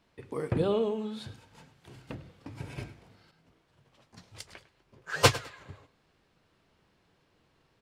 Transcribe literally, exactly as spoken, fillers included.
Where it goes.